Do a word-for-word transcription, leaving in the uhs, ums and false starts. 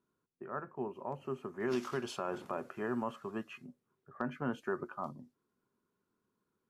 The article was also severely criticized by Pierre Moscovici, the French Minister of Economy.